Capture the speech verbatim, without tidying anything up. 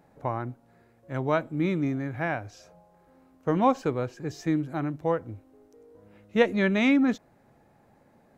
upon and what meaning it has. For most of us, it seems unimportant. Yet your name is